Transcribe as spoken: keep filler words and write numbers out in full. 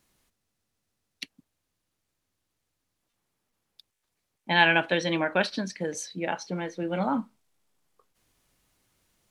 And I don't know if there's any more questions because you asked them as we went along.